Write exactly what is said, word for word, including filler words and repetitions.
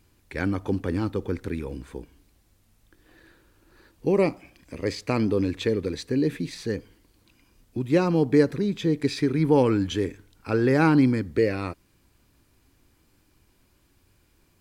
che hanno accompagnato quel trionfo. Ora, restando nel cielo delle stelle fisse, udiamo Beatrice che si rivolge alle anime beate.